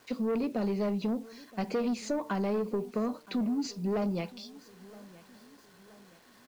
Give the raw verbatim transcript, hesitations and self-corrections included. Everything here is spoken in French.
survolé par les avions atterrissant à l'aéroport Toulouse-Blagnac.